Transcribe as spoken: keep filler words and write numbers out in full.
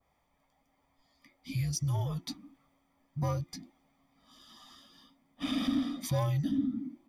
He is not. But... fine.